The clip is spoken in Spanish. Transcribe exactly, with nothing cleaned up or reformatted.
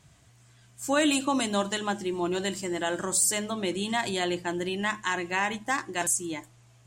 Fue el hijo menor del matrimonio del general Rosendo Medina y Alejandrina Argarita García.